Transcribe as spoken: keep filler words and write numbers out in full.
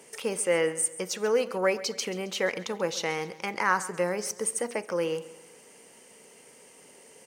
cases, it's really great to tune into your intuition and ask very specifically,